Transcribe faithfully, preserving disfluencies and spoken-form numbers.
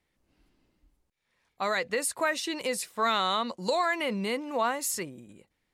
All right, this question is from Lauren in N Y C.